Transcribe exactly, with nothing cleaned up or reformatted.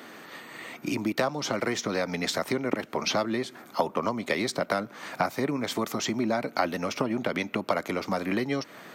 Invitamos al resto de administraciones responsables, autonómica y estatal, a hacer un esfuerzo similar al de nuestro ayuntamiento para que los madrileños